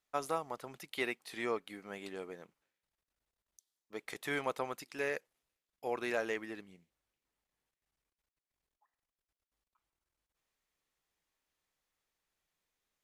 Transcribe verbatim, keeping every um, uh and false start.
biraz daha matematik gerektiriyor gibime geliyor benim. Ve kötü bir matematikle orada ilerleyebilir miyim?